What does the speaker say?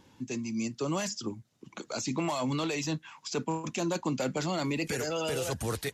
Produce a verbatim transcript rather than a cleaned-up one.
entendimiento nuestro. Así como a uno le dicen, ¿usted por qué anda con tal persona? Mire que... Pero, pero soporte,